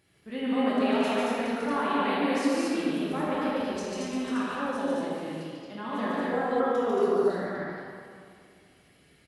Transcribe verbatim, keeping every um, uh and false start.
But in a moment they all started to cry and ran away screaming. The barbecue became steaming hot coals under their feet, and all their poor little toes were burned.